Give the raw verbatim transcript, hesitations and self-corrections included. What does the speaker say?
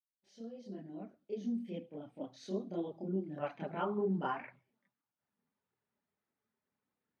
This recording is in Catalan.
El psoes menor és un feble flexor de la columna vertebral lumbar.